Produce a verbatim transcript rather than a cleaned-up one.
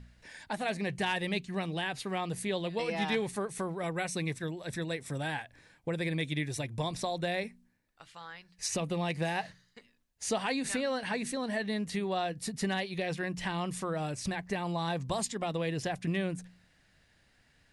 I thought I was going to die. They make you run laps around the field. Like, what would yeah. you do for for uh, wrestling if you're if you're late for that? What are they going to make you do? Just like bumps all day? A fine. Something like that. So how you no. feeling? How you feeling heading into uh, t- tonight? You guys are in town for uh, SmackDown Live. Buster, by the way, this afternoon.